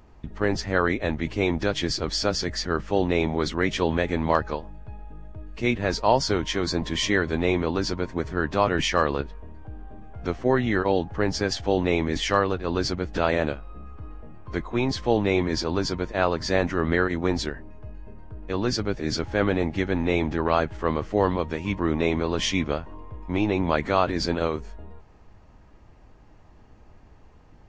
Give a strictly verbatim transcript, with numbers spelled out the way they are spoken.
Prince Harry and became Duchess of Sussex. Her full name was Rachel Meghan Markle. Kate has also chosen to share the name Elizabeth with her daughter Charlotte. The four-year-old princess' full name is Charlotte Elizabeth Diana. The Queen's full name is Elizabeth Alexandra Mary Windsor. Elizabeth is a feminine given name derived from a form of the Hebrew name Elisheva, meaning "my God is an oath."